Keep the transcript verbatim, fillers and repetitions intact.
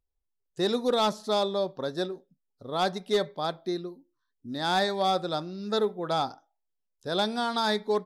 తెలుగు రాష్ట్రాల్లో ప్రజలు, రాజకీయ పార్టీలు, న్యాయవాదులందరూ కూడా తెలంగాణ హైకోర్టు